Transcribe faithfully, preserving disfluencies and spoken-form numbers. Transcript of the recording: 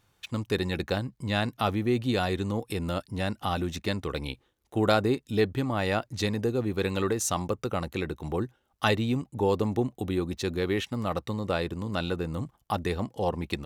ഭക്ഷണം തിരഞ്ഞെടുക്കാൻ ഞാൻ അവിവേകിയായിരുന്നോ എന്ന് ഞാൻ ആലോചിക്കാൻ തുടങ്ങി, കൂടാതെ ലഭ്യമായ ജനിതക വിവരങ്ങളുടെ സമ്പത്ത് കണക്കിലെടുക്കുമ്പോൾ അരിയും ഗോതമ്പും ഉപയോഗിച്ച് ഗവേഷണം നടത്തുന്നതായിരുന്നു നല്ലതെന്നും അദ്ദേഹം ഓർമ്മിക്കുന്നു.